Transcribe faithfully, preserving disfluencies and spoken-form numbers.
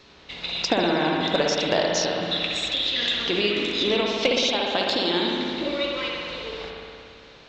turn around and put us to bed. So give you a little face shot if I can.